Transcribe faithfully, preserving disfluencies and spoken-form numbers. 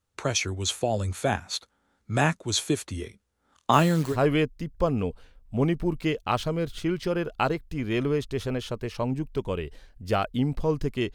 Pressure was falling fast. Mac was fifty-eight. Iron highway তিপ্পান্ন মণিপুরকে আসামের শিলচরের আরেকটি রেলওয়ে স্টেশনের সাথে সংযুক্ত করে, যা ইম্ফল থেকে